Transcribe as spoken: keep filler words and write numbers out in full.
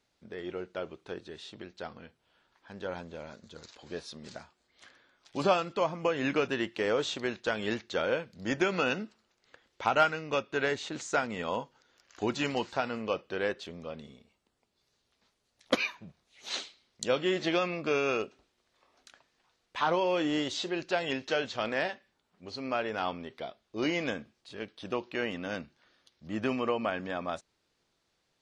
네, 일월 달부터 이제 십일 장을 한 절 한 절 한 절 보겠습니다. 우선 또 한번 읽어드릴게요. 십일 장 일 절. 믿음은 바라는 것들의 실상이요 보지 못하는 것들의 증거니. 여기 지금 그 바로 이 십일 장 일 절 전에 무슨 말이 나옵니까? 의인은, 즉 기독교인은 믿음으로 말미암아